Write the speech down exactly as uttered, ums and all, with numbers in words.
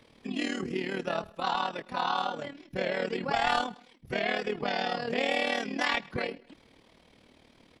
You hear the Father calling, fare thee well, fare thee well in that great